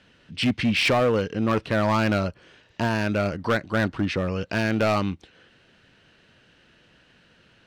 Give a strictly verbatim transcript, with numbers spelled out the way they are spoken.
G P Charlotte in North Carolina, and uh, Grand, Grand Prix Charlotte, and um,